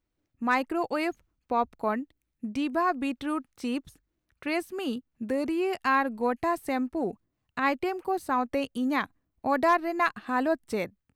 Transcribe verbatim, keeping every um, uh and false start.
Microwave popcorn, ᱰᱤᱵᱷᱟ beetroot chips, ᱴᱨᱮᱥᱮᱢᱢᱤ ᱫᱟᱹᱨᱭᱟᱹ ᱟᱨ ᱜᱚᱴᱟ ᱥᱟᱢᱯᱩ item ᱠᱚ ᱥᱟᱣᱛᱮ ᱤᱧᱟᱜ ᱚᱰᱟᱨ ᱨᱮᱱᱟᱜ ᱦᱟᱞᱚᱛ ᱪᱮᱫ ᱾